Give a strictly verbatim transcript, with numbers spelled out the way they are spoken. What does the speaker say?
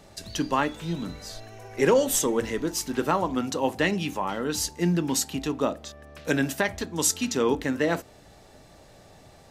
to bite humans. It also inhibits the development of dengue virus in the mosquito gut. An infected mosquito can therefore